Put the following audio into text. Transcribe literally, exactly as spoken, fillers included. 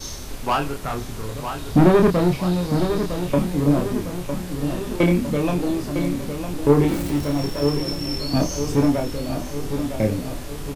നിരവധി പരീക്ഷണങ്ങൾ വെള്ളം വെള്ളം റോഡിൽ സ്ഥിരം കാഴ്ച